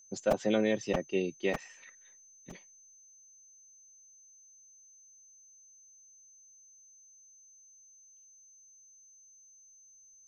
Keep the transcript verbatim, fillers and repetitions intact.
Estás en la universidad, ¿qué, qué haces?